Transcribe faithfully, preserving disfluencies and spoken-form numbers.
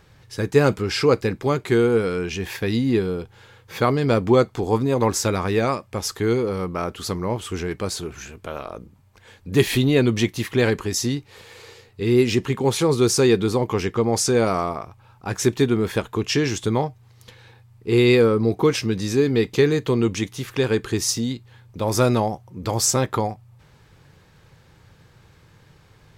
Ça a été un peu chaud à tel point que euh, j'ai failli euh, fermer ma boîte pour revenir dans le salariat parce que, euh, bah, tout simplement, parce que je n'avais pas, pas défini un objectif clair et précis. Et j'ai pris conscience de ça il y a deux ans quand j'ai commencé à accepter de me faire coacher, justement. Et euh, mon coach me disait, mais quel est ton objectif clair et précis dans un an, dans cinq ans ?